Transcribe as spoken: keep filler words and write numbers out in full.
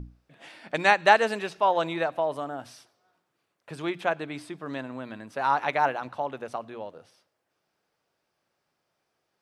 And that, that doesn't just fall on you, that falls on us. Because we've tried to be supermen and women and say, I, I got it, I'm called to this, I'll do all this.